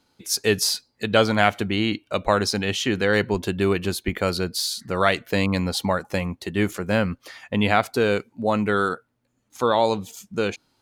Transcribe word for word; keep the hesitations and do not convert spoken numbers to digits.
it's it's it doesn't have to be a partisan issue. They're able to do it just because it's the right thing and the smart thing to do for them. And you have to wonder, for all of the